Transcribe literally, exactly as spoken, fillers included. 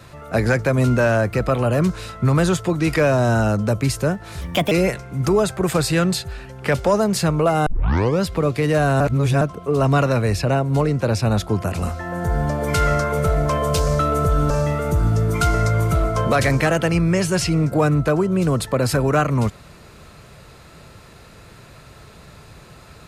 Exactament de què parlarem. Només us puc dir que, de pista, que té dues professions que poden semblar rodes, però que ella ha nojat la mar de bé. Serà molt interessant escoltar-la. Va, que encara tenim més de cinquanta-vuit minuts per assegurar-nos